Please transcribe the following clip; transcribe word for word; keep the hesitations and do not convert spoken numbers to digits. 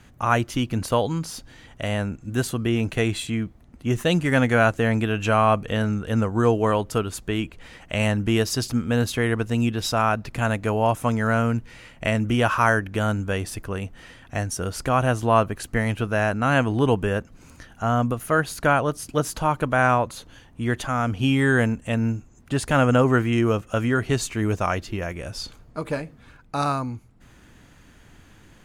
I T consultants, and this will be in case you you think you're going to go out there and get a job in in the real world, so to speak, and be a system administrator, but then you decide to kind of go off on your own and be a hired gun, basically. And so Scott has a lot of experience with that, and I have a little bit. Um, but first, Scott, let's let's talk about your time here and, and just kind of an overview of, of your history with I T, I guess. Okay. Um